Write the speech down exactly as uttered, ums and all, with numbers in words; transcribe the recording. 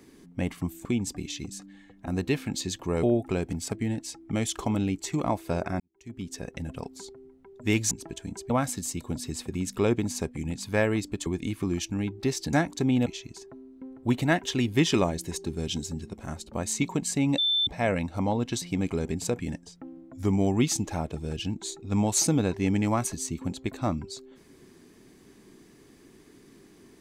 made from queen species, and the differences grow four globin subunits, most commonly two alpha and two beta in adults. The existence between amino acid sequences for these globin subunits varies between with evolutionary distance exact amino species. We can actually visualize this divergence into the past by sequencing and comparing homologous hemoglobin subunits. The more recent our divergence, the more similar the amino acid sequence becomes.